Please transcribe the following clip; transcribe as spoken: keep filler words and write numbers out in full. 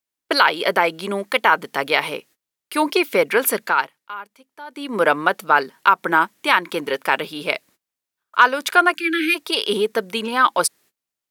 ਭਲਾਈ ਅਦਾਇਗੀ ਨੂੰ ਘਟਾ ਦਿੱਤਾ ਗਿਆ ਹੈ ਕਿਉਂਕਿ ਫੈਡਰਲ ਸਰਕਾਰ ਆਰਥਿਕਤਾ ਦੀ ਮੁਰੰਮਤ ਵੱਲ ਆਪਣਾ ਧਿਆਨ ਕੇਂਦਰਿਤ ਕਰ ਰਹੀ ਹੈ। ਆਲੋਚਕਾਂ ਦਾ ਕਹਿਣਾ ਹੈ ਕਿ ਇਹ ਤਬਦੀਲੀਆਂ